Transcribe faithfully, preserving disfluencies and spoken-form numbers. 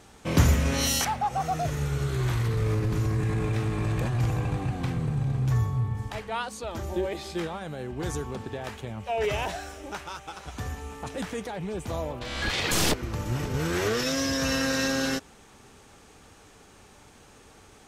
I got some, boys. Dude, dude, I am a wizard with the dad cam. Oh, yeah? I think I missed all of it.